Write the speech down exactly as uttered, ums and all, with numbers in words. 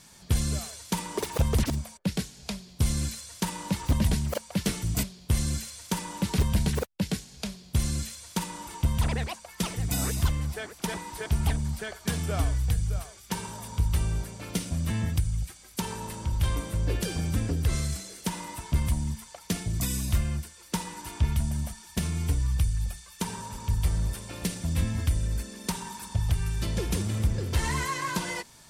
Check, check, check, check this out.